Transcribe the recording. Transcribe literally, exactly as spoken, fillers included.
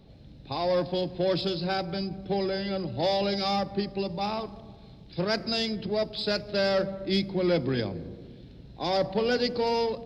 Powerful forces have been pulling and hauling our people about, threatening to upset their equilibrium. Our political